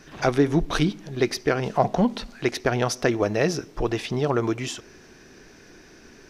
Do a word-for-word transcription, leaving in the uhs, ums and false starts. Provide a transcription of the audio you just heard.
Avez-vous pris en compte l'expérience taïwanaise pour définir le modus